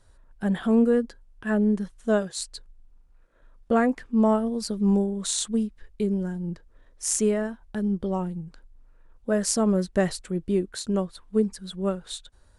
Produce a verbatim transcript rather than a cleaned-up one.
and hungered and thirst. Blank miles of moor sweep inland, sere and blind, where summer's best rebukes not winter's worst.